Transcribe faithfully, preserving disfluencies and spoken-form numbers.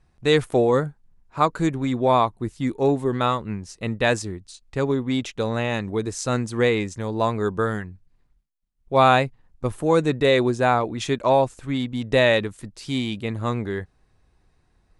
Therefore, how could we walk with you over mountains and deserts till we reached a land where the sun's rays no longer burn? Why, before the day was out we should all three be dead of fatigue and hunger.